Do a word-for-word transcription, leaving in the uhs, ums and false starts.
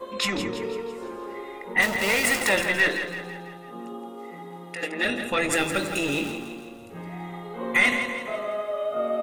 Q, and there is a terminal. Terminal, for example, A, and